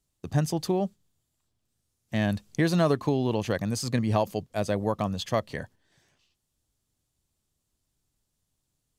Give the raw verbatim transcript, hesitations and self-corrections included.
the pencil tool. And here's another cool little trick, and this is going to be helpful as I work on this truck here.